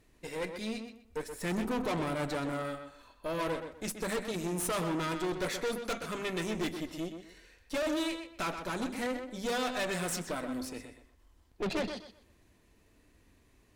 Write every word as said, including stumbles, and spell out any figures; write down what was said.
है कि सैनिकों का मारा जाना और इस तरह की हिंसा होना जो दशकों तक हमने नहीं देखी थी, क्या ये तात्कालिक है या ऐतिहासिक कारणों से है? देखिए,